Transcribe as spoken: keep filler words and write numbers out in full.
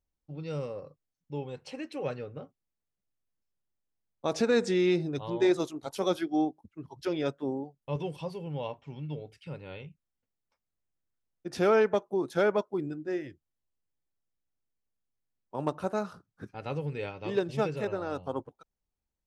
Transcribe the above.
뭐냐, 너 뭐냐 체대 쪽 아니었나? 아, 체대지. 근데 아, 군대에서 좀 다쳐가지고 좀 걱정이야, 또. 아, 너 가서 그러면 앞으로 운동 어떻게 하냐? 이? 재활받고, 재활받고 있는데, 막막하다. 아, 나도 근데 야, 나도 일 년 휴학해야 되나, 공대잖아. 바로 복학.